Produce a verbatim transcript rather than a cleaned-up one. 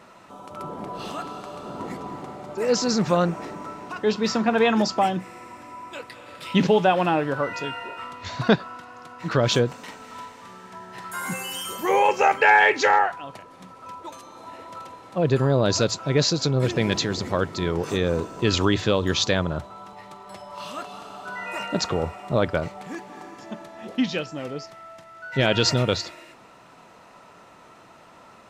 This isn't fun. Appears to be some kind of animal spine. You pulled that one out of your heart, too. Crush it. Rules of nature! Okay. Oh, I didn't realize that's... I guess that's another thing that Tears of Heart do, is, is refill your stamina. That's cool. I like that. You just noticed. Yeah, I just noticed.